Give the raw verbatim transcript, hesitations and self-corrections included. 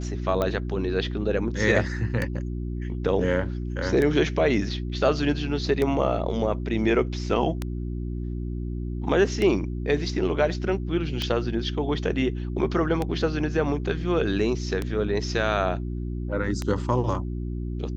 sem falar japonês, acho que não daria muito é. certo. Então, é, é. seriam os dois países. Estados Unidos não seria uma, uma primeira opção. Mas assim, existem lugares tranquilos nos Estados Unidos que eu gostaria. O meu problema com os Estados Unidos é muita violência. Violência... Era isso que eu ia falar.